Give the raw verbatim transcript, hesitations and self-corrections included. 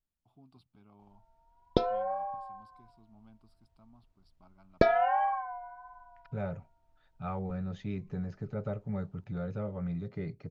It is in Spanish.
juntos, pero bueno, hacemos que esos momentos que estamos pues valgan la pena. Claro. Ah, bueno, sí, tenés que tratar como de cultivar esa familia que, que